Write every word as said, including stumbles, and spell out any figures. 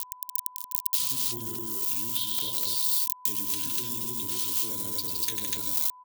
Le Football Youth Sport est le plus haut niveau de football amateur au Canada.